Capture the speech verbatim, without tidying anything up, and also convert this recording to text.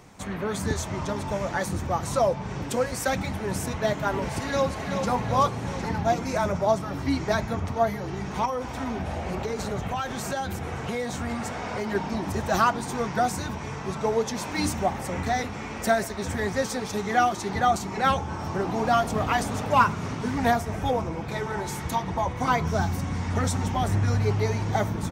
To reverse this, we jump squat with iso squat. So, twenty seconds, we're gonna sit back on those heels, jump up, and lightly on the balls of our feet, back up to our heels. We're powering through, engaging those quadriceps, hamstrings, and your glutes. If the hop is too aggressive, just go with your speed squats, okay? ten seconds transition, shake it out, shake it out, shake it out. We're gonna go down to our iso squat. We're gonna have some fun with them, okay? We're gonna talk about pride claps, personal responsibility, and daily efforts.